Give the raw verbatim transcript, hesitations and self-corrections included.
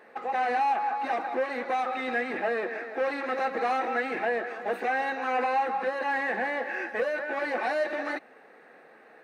बताया कि अब कोई बाकी नहीं है, कोई मददगार नहीं है। हुसैन आवाज दे रहे हैं, ए कोई है जो